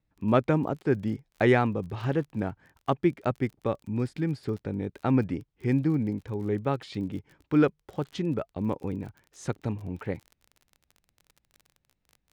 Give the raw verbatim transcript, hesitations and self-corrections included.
ꯃꯇꯝ ꯑꯗꯨꯗꯗꯤ ꯑꯌꯥꯝꯕ ꯚꯥꯔꯠꯅ ꯑꯄꯤꯛ ꯑꯄꯤꯛꯄ ꯃꯨꯁꯂꯤꯝ ꯁꯨꯜꯇꯥꯅꯦꯠ ꯑꯃꯗꯤ ꯍꯤꯟꯗꯨ ꯅꯤꯡꯊꯧ ꯂꯩꯕꯥꯛꯁꯤꯡꯒꯤ ꯄꯨꯜꯂꯞ ꯐꯣꯠꯆꯤꯟꯕ ꯑꯃ ꯑꯣꯏꯅ ꯁꯛꯇꯝ ꯍꯣꯡꯈ꯭ꯔꯦ꯫